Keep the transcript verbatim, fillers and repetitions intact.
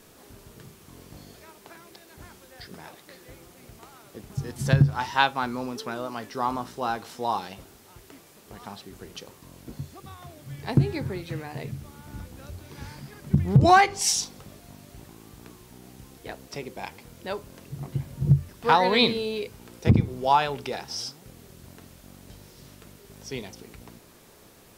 Dramatic. It, it says I have my moments when I let my drama flag fly. I can also be pretty chill. I think you're pretty dramatic. What? Yep. Take it back. Nope. Okay. We're Halloween. Be... Take a wild guess. See you next week.